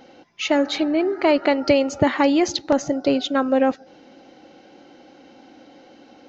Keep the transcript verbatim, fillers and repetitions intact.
Shevchenkai contains the highest percentage number of